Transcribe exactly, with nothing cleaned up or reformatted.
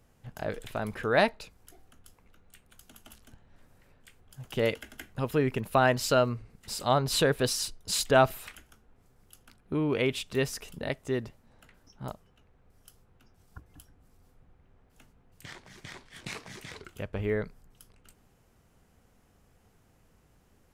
I, if I'm correct. Okay, hopefully we can find some on-surface stuff. Ooh, H disconnected. Oh. Yep, I hear him.